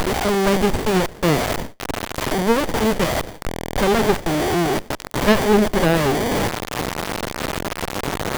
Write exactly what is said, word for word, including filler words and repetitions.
a legacy affair. What is it? The legacy is that we grow.